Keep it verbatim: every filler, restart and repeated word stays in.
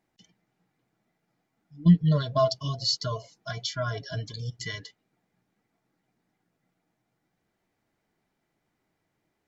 You wouldn't know about all the stuff I tried and deleted.